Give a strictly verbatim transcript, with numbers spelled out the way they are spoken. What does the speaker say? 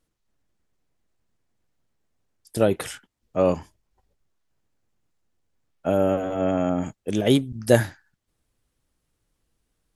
سترايكر. اه. آه، اللعيب ده